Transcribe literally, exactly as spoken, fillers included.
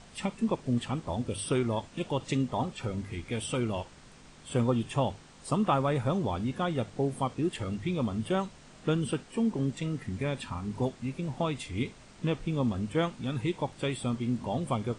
測中國共產黨嘅衰落，一個政黨長期嘅衰落。上個月初，沈大偉響《華爾街日報》發表長篇嘅文章，論述中共政權嘅殘局已經開始。呢一篇嘅文章引起國際上邊廣泛嘅